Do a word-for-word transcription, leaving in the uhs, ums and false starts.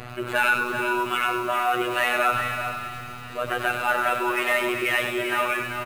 تسامحوا مع الله خيرا وتتقربوا إليه بأي نوع